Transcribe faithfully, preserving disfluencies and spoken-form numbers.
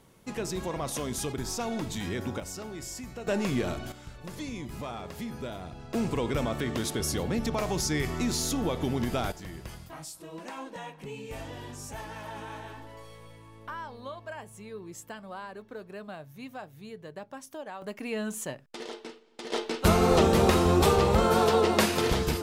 Dicas e informações sobre saúde, educação e cidadania. Viva a Vida! Um programa feito especialmente para você e sua comunidade. Pastoral da Criança. Alô Brasil! Está no ar o programa Viva a Vida da Pastoral da Criança.